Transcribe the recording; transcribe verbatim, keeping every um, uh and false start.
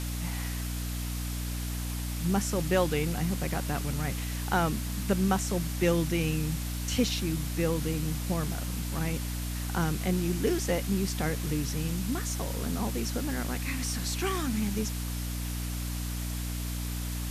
muscle building, I hope I got that one right, um, the muscle building, tissue building hormone, right? Um, and you lose it and you start losing muscle. And all these women are like, I was so strong, I had these